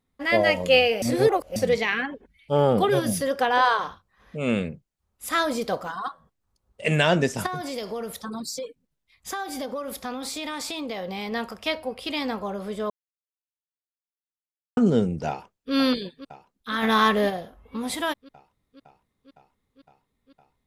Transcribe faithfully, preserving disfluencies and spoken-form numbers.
なんだっけ、スフロするじゃん。うんうん。ゴルフするから、うん。サウジとかえ、なんでさ、サウジでゴルフ楽しい。サウジでゴルフ楽しいらしいんだよね。なんか結構綺麗なゴルフ場。あるんだ。うん。あるある。面白い。